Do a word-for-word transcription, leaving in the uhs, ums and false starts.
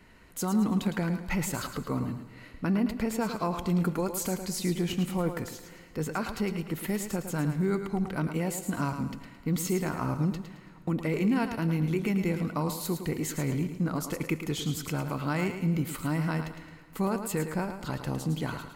Sonnenuntergang Pessach begonnen. Man nennt Pessach auch den Geburtstag des jüdischen Volkes. Das achttägige Fest hat seinen Höhepunkt am ersten Abend, dem Sederabend, und erinnert an den legendären Auszug der Israeliten aus der ägyptischen Sklaverei in die Freiheit vor circa dreitausend Jahren.